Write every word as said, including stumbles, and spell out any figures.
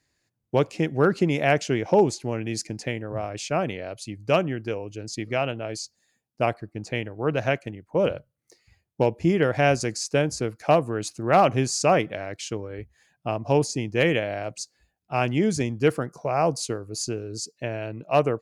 what can, where can you actually host one of these containerized Shiny apps? You've done your diligence. You've got a nice Docker container. Where the heck can you put it? Well, Peter has extensive coverage throughout his site, actually, um, hosting data apps on using different cloud services and other